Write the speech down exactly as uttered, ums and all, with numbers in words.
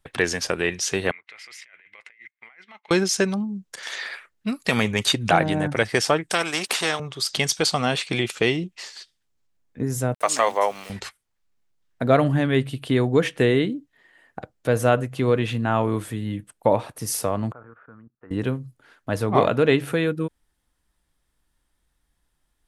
A presença dele seja muito associada. E bota ele com mais uma coisa, você não, não tem uma identidade, né? É, Parece que é só ele tá ali, que é um dos quinhentos personagens que ele fez pra salvar o exatamente. mundo. Agora um remake que eu gostei, apesar de que o original eu vi corte só, nunca vi o filme inteiro, mas eu go- Ó, adorei, foi o do